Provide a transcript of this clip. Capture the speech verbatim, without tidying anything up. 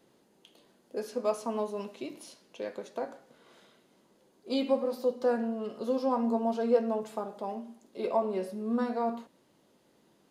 To jest chyba Sanozon Kids, czy jakoś tak. I po prostu ten, zużyłam go może jedną czwartą i on jest mega